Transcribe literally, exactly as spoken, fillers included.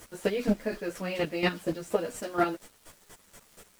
So you can cook this way in advance and just let it simmer on